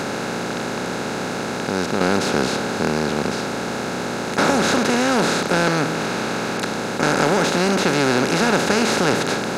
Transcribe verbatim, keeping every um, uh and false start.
And there's no answers in these ones. Oh, something else. Um, uh, I watched an interview with him. He's had a facelift.